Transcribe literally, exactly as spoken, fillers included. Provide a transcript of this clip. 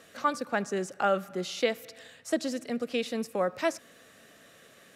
consequences of this shift, such as its implications for pest